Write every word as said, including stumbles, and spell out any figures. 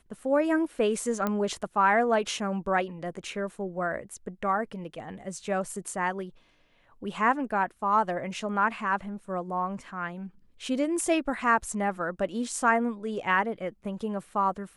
The four young faces on which the firelight shone brightened at the cheerful words, but darkened again as Jo said sadly, "We haven't got father and shall not have him for a long time." She didn't say perhaps never, but each silently added it, thinking of father